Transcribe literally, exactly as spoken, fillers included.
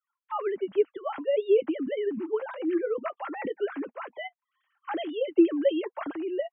அவளுக்கு கிஃப்ட் வாங்க ஏடிஎம்ல இருந்து ஒரு ஐநூறு ரூபாய் பணம் எடுக்கலான்னு பார்த்தேன். ஆனா ஏடிஎம்ல ஏன் பணம் இல்ல.